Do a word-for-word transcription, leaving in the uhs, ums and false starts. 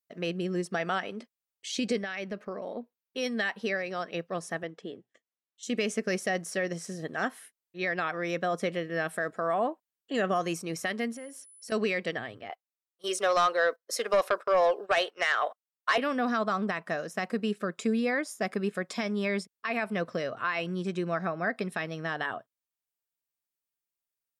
that made me lose my mind. She denied the parole in that hearing on April seventeenth. She basically said, sir, this is enough. You're not rehabilitated enough for parole. You have all these new sentences, so we are denying it. He's no longer suitable for parole right now. I don't know how long that goes. That could be for two years. That could be for ten years. I have no clue. I need to do more homework in finding that out.